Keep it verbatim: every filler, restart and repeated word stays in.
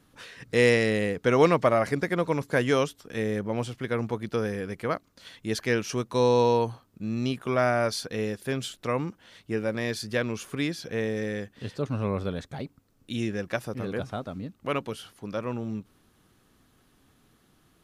Eh, pero bueno, para la gente que no conozca a Yoast, eh, vamos a explicar un poquito de, de qué va. Y es que el sueco Niklas eh, Zennström y el danés Janus Friis... Eh, ¿Estos no son los del Skype? Y del Caza también. Y del Caza también. Bueno, pues fundaron un